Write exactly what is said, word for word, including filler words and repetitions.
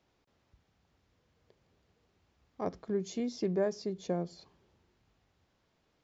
отключи себя сейчас